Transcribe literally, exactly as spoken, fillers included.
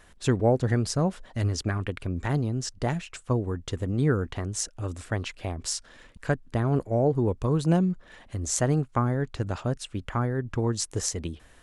Sir Walter himself and his mounted companions dashed forward to the nearer tents of the French camps, cut down all who opposed them, and setting fire to the huts retired towards the city.